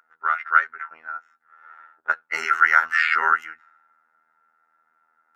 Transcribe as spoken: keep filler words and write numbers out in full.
brushed right between us. But Avery, I'm sure you...